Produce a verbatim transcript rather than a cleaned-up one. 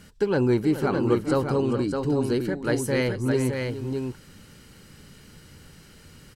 tức là người vi phạm luật giao thông bị thu giấy phép lái xe nhưng